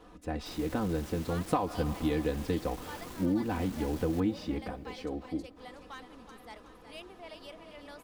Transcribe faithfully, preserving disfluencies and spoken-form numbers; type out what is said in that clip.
在斜杠人生中造成别人这种无来由的威胁感的修复。